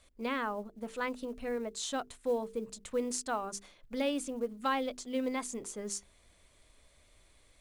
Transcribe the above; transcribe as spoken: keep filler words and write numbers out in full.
Now the flanking pyramids shot forth into twin stars, blazing with violet luminescences.